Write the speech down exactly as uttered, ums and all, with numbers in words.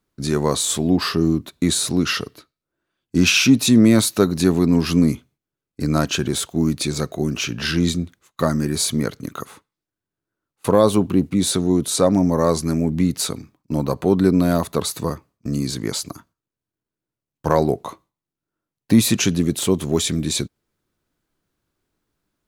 где вас слушают и слышат. Ищите место, где вы нужны, иначе рискуете закончить жизнь в камере смертников. Фразу приписывают самым разным убийцам, но доподлинное авторство неизвестно. Пролог. тысяча девятьсот восемьдесят